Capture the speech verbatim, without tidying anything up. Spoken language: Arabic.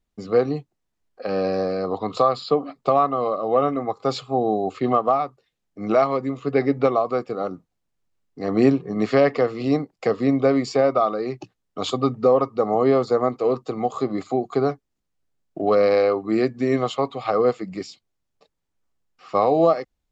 بالنسبة لي أه بكون صاحي الصبح طبعا. أولا هم اكتشفوا فيما بعد إن القهوة دي مفيدة جدا لعضلة القلب. جميل إن فيها كافيين. كافيين ده بيساعد على إيه؟ نشاط الدورة الدموية، وزي ما أنت قلت المخ بيفوق كده، و- وبيدي إيه نشاط وحيوية في الجسم. فهو